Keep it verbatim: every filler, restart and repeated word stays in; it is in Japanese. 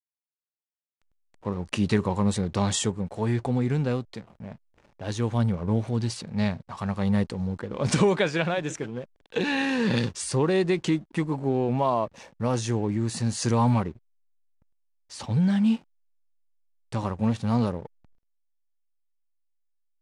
これを聞いてるか分かりませんけど、男子諸君、こういう子もいるんだよっていうのはね、ラジオファンには朗報ですよね。なかなかいないと思うけど、どうか知らないですけどね。それで結局こう、まあ、ラジオを優先するあまり、そんなにだからこの人なんだろう。